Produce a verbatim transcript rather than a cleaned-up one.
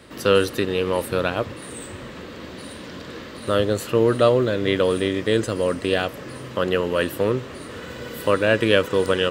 search the name of your app. Now you can scroll down and read all the details about the app on your mobile phone. For that, you have to open your